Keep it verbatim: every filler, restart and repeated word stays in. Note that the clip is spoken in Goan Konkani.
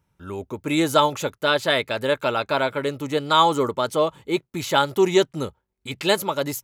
लोकप्रिय जावंक शकता अशा एकाद्र्या कलाकाराकडेन तुजें नांव जोडपाचो एक पिशांतूर यत्न, इतलेंच म्हाका दिसता.